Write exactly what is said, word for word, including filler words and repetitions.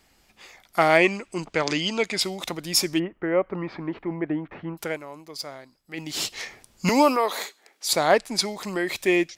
ein und Berliner gesucht, aber diese Wörter müssen nicht unbedingt hintereinander sein. Wenn ich nur noch Seiten suchen möchte,